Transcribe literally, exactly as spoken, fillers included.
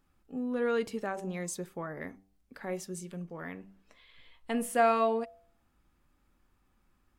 literally two thousand years before Christ was even born. And so